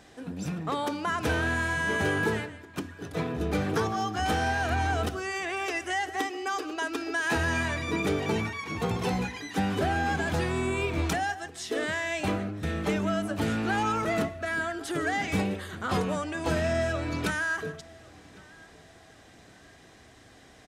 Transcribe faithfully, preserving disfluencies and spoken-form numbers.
on my mind. I woke up with heaven on my mind. But I dreamed of a train. It was a glory-bound terrain. I wonder where